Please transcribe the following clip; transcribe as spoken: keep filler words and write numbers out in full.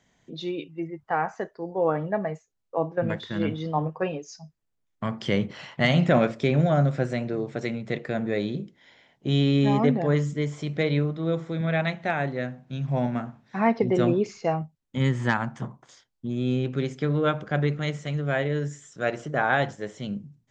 de visitar Setúbal ainda, mas obviamente de, Bacana. de nome conheço. Ok. É, então, eu fiquei um ano fazendo, fazendo intercâmbio aí. E Olha, depois desse período eu fui morar na Itália, em Roma. ai, que Então, delícia. exato. E por isso que eu acabei conhecendo várias, várias cidades, assim.